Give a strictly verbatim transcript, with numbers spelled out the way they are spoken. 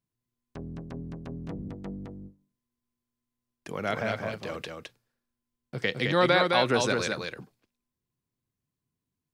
Do I not do have, have, have? No, don't. Okay, okay, ignore, ignore that. that. I'll address, I'll address that, that later.